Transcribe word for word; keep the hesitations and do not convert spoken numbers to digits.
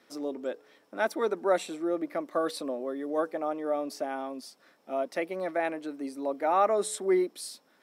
a little bit. And that's where the brushes really become personal, where you're working on your own sounds, uh, taking advantage of these legato sweeps